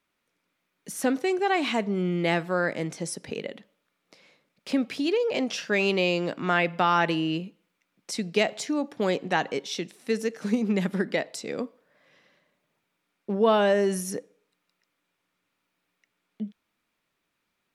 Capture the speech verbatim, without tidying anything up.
something that I had never anticipated. Competing and training my body to get to a point that it should physically never get to was